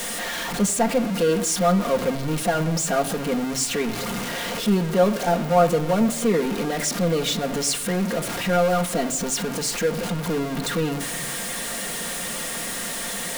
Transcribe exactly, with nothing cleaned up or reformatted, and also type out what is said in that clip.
The second gate swung open, and he found himself again in the street. He had built up more than one theory in explanation of this freak of parallel fences with a strip of gloom between.